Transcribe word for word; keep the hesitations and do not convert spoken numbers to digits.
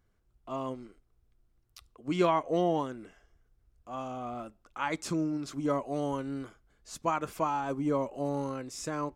Um, we are on uh, iTunes. We are on Spotify. We are on SoundCloud.